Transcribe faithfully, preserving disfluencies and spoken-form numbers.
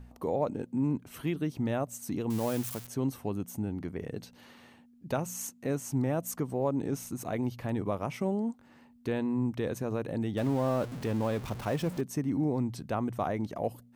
Abgeordneten Friedrich Merz zu ihrem neuen Fraktionsvorsitzenden gewählt. Dass es Merz geworden ist, ist eigentlich keine Überraschung, denn der ist ja seit Ende Januar der neue Parteichef der C D U und damit war eigentlich auch